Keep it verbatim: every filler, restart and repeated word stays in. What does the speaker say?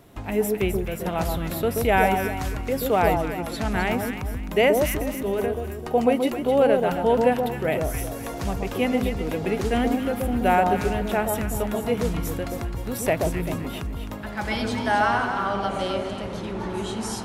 a respeito das relações sociais, pessoais e profissionais dessa escritora como editora da Hogarth Press, uma pequena editora britânica fundada durante a ascensão modernista do século vinte. Acabei de dar a aula aberta aqui hoje